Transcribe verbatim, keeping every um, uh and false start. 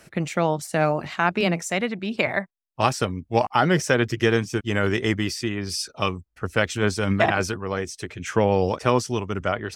control. So happy and excited to be here. Awesome. Well, I'm excited to get into, you know, the A B Cs of perfectionism yeah. as it relates to control. Tell us a little bit about yourself.